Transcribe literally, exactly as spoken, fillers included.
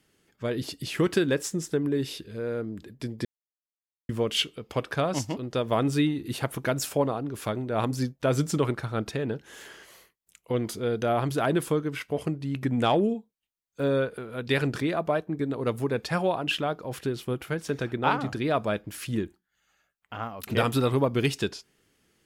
Weil ich, ich hörte letztens nämlich ähm, den, den Watch-Podcast mhm. und da waren sie, ich habe ganz vorne angefangen, da haben sie, da sind sie noch in Quarantäne. Und äh, da haben sie eine Folge besprochen, die genau äh, deren Dreharbeiten, genau, oder wo der Terroranschlag auf das World Trade Center genau ah. die Dreharbeiten fiel. Ah, okay. Und da haben sie darüber berichtet.